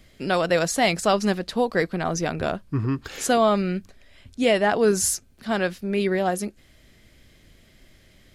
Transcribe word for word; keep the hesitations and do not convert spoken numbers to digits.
know what they were saying because I was never taught Greek when I was younger. Mm-hmm. So, um, yeah, that was kind of me realizing.